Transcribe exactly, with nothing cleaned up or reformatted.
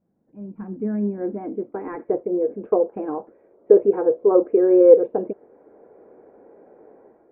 anytime during your event just by accessing your control panel. So if you have a slow period or something